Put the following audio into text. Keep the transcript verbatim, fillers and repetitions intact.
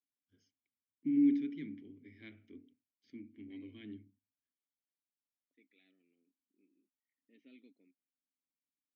Mucho tiempo, es harto. Son como dos años. Sí, claro, no. mm, Es algo complejo.